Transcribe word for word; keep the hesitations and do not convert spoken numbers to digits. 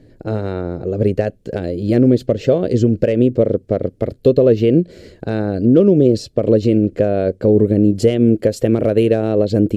Uh, la veritat, uh, ja només per això és un premi per, per, per tota la gent, uh, no només per la gent que, que organitzem, que estem a darrere, les entitats,